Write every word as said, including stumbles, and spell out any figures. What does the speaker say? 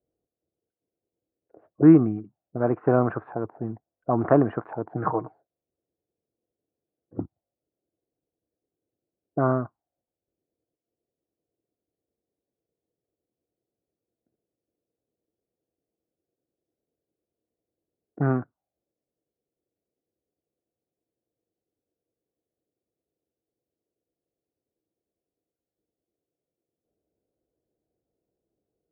صيني؟ بقالي كتير أوي ما شفتش حاجات صيني، أو متهيألي ما شفتش حاجات صيني خالص. آه. إمم.